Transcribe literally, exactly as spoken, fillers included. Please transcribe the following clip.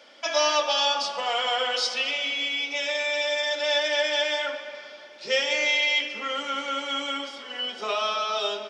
The bombs bursting in air came through through the